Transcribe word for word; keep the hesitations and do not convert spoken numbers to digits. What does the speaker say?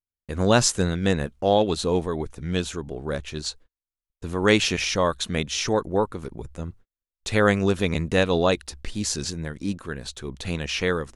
In less than a minute all was over with the miserable wretches. The voracious sharks made short work of it with them, tearing living and dead alike to pieces in their eagerness to obtain a share of